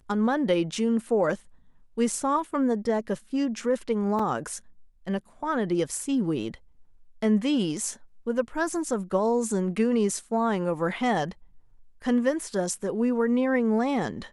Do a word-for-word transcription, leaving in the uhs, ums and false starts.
On Monday, June fourth, we saw from the deck a few drifting logs and a quantity of seaweed, and these, with the presence of gulls and goonies flying overhead, convinced us that we were nearing land.